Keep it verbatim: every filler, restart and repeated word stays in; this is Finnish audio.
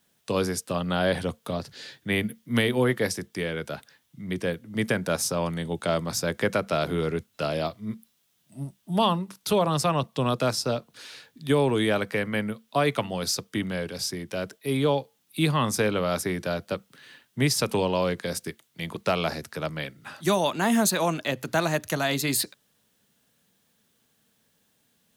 toisistaan nämä ehdokkaat, niin me ei oikeasti tiedetä, miten, miten tässä on niin kuin käymässä ja ketä tämä hyödyttää. Ja mä oon suoraan sanottuna tässä joulun jälkeen mennyt aikamoissa pimeydessä siitä, että ei ole ihan selvää siitä, että missä tuolla oikeasti niin kuin tällä hetkellä mennään. Joo, näinhän se on, että tällä hetkellä ei siis